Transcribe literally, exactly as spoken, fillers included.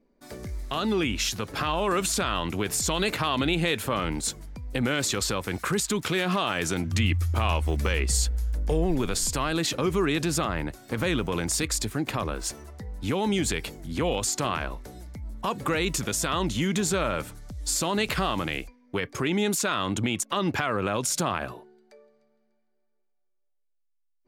Unleash the power of sound with Sonic Harmony headphones. Immerse yourself in crystal clear highs and deep, powerful bass. All with a stylish over-ear design, available in six different colors. Your music, your style. Upgrade to the sound you deserve. Sonic Harmony, where premium sound meets unparalleled style.